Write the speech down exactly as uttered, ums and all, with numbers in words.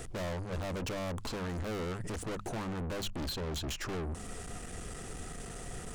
well, they'll have a job clearing her if what Coroner Busby says is true.